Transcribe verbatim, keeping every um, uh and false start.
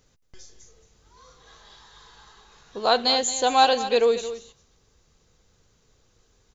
ладно я сама разберусь